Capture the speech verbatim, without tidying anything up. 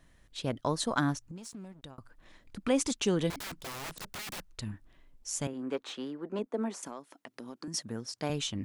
She had also asked Miss Murdoch to place the children in care of the conductor, saying that she would meet them herself at the Houghtonsville station.